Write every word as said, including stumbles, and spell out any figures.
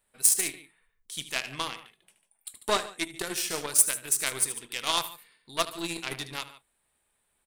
the state. Keep that in mind. But it does show us that this guy was able to get off. Luckily, I did not